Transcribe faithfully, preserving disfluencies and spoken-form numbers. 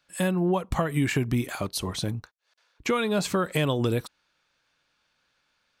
and what part you should be outsourcing. Joining us for analytics